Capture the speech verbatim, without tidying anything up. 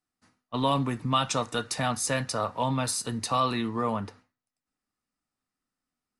along with much of the town centre almost entirely ruined.